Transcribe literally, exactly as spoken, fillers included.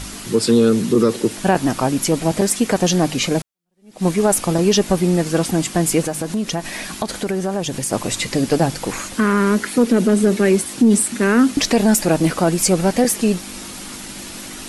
w ocenie dodatków. Radna Koalicji Obywatelskiej Katarzyna Kisiel mówiła z kolei, że powinny wzrosnąć pensje zasadnicze, od których zależy wysokość tych dodatków. A kwota bazowa jest niska. czternastu radnych Koalicji Obywatelskiej